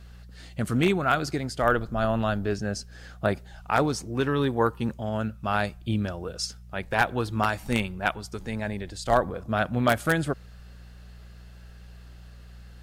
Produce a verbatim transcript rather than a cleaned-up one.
And for me, when I was getting started with my online business, like I was literally working on my email list. Like that was my thing. That was the thing I needed to start with. My when my friends were